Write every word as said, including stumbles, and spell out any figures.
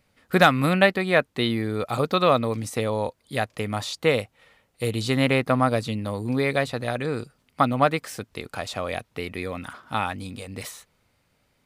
普段ムーンライトギアっていうアウトドアのお店をやっていまして、リジェネレートマガジンの運営会社である、まあ、ノマディクスっていう会社をやっているようなあ人間です。